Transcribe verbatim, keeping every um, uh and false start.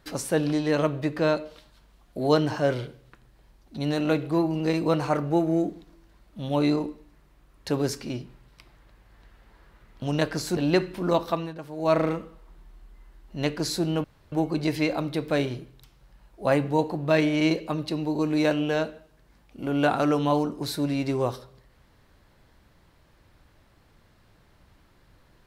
fasalli li rabbika wanhar ñu ne loj googu ngay wanhar boobu mooyu tabaski mu nekk sunna lépp loo xam ne dafa war nekk sunna boo ko jëfee am ca pay waaye boo ko bàyyee am ca mbugalu yàlla loolu la ulamaul usul yi di wax